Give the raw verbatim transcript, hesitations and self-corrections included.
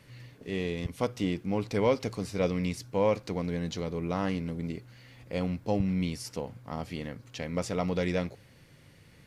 E infatti molte volte è considerato un e-sport quando viene giocato online, quindi è un po' un misto alla fine, cioè in base alla modalità in cui